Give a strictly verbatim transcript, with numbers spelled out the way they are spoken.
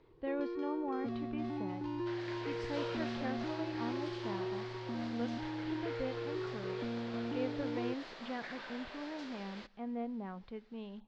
There was no more to be said. He placed her carefully on the saddle, looked to the bit and curb, gave the reins gently into her hand, and then mounted me.